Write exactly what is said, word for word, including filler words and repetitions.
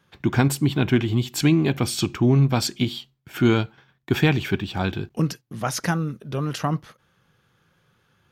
Du kannst mich natürlich nicht zwingen, etwas zu tun, was ich für gefährlich für dich halte. Und was kann Donald Trump